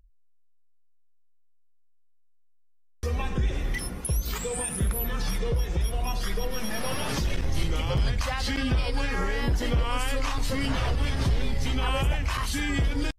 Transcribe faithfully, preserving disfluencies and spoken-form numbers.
She not with him tonight. She not with him tonight. She in the